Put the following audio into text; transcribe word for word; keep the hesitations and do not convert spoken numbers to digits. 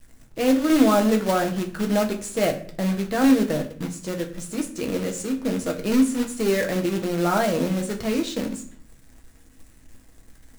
Edwin wanted one he could not accept and be done with it, instead of persisting in a sequence of insincere and even lying hesitations.